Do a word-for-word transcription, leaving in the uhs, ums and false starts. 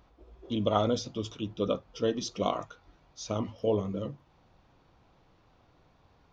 Il brano è stato scritto da Travis Clark, Sam Hollander.